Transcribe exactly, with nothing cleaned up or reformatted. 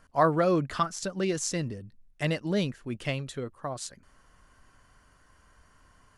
Our road constantly ascended, and at length we came to a crossing.